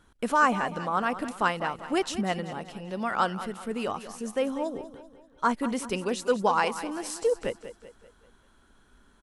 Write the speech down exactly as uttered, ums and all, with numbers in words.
If I had them on, I could find out which men in my kingdom are unfit for the offices they hold. I could distinguish the wise from the stupid.